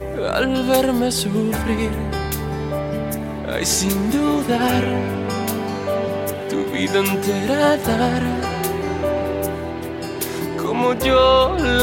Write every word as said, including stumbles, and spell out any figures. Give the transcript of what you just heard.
Al verme sufrir, ay, sin dudar, tu vida entera dar, como yo